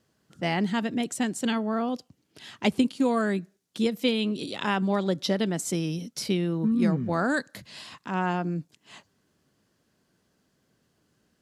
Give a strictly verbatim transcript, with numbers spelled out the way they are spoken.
then have it make sense in our world. I think you're giving uh, more legitimacy to mm. your work. Um,